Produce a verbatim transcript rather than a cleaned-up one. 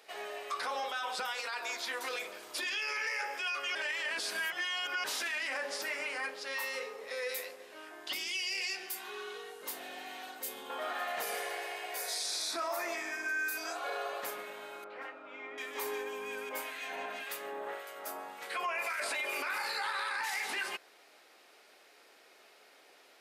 Come on, Mount Zion, I need you really to lift up your hands, say and say and say, give. So you can you. Come on, everybody, say my life is.